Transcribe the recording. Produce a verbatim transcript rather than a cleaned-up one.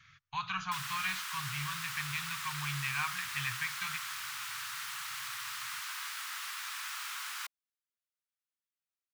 Otros autores continúan defendiendo como innegable el efecto de